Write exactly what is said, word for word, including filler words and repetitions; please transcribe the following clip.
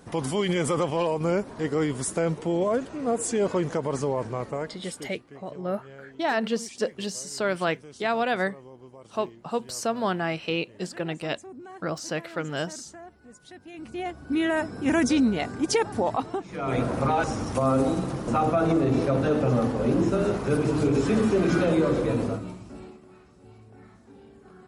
podwójnie zadowolony jego i występu, a iluminacja choinka bardzo ładna, tak? To just take look. Yeah, and just just sort of like, yeah, whatever. Hope hope someone I hate is gonna get real sick from this. Jest przepięknie, mile i rodzinnie i ciepło. Dzisiaj wraz z wami zapalimy światełka na choince, żebyśmy wszyscy myśleli o świętach.